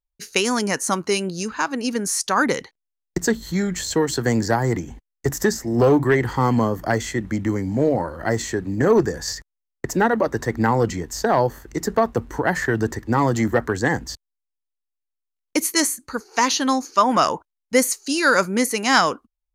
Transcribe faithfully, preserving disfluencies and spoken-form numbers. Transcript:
failing at something you haven't even started. It's a huge source of anxiety. It's this low-grade hum of, I should be doing more, I should know this. It's not about the technology itself, it's about the pressure the technology represents. It's this professional FOMO, this fear of missing out,